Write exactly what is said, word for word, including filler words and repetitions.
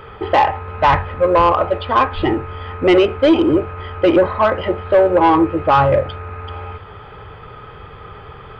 Back to the law of attraction. Many things that your heart has so long desired.